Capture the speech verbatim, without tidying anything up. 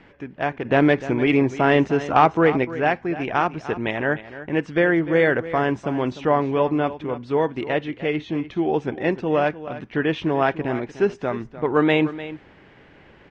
academics and leading scientists operate in exactly the opposite manner, and it's very rare to find someone strong-willed enough to absorb the education, tools, and intellect of the traditional academic system, but remain